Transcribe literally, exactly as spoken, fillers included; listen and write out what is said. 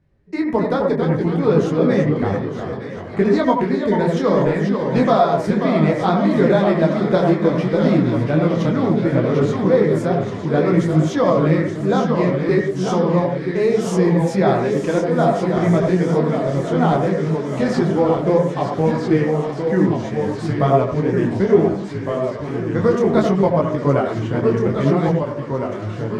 Importante per il futuro del Sud America. Crediamo che l'integrazione debba servire a migliorare la vita dei concittadini, la loro salute, la loro sicurezza, la loro istruzione, l'ambiente sono essenziali. Dichiarato l'altro prima dell'incontro internazionale che si è svolto a porte chiuse. Si parla pure del Perù, si parla pure del Perù. Vi faccio un caso un po' particolare, perché non è particolare.